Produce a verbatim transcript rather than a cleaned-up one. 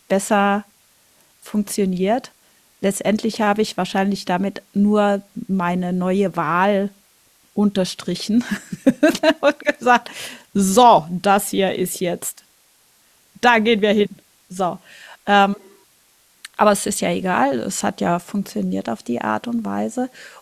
besser funktioniert. Letztendlich habe ich wahrscheinlich damit nur meine neue Wahl unterstrichen und gesagt, so, das hier ist jetzt, da gehen wir hin. So. Ähm, aber es ist ja egal, es hat ja funktioniert auf die Art und Weise.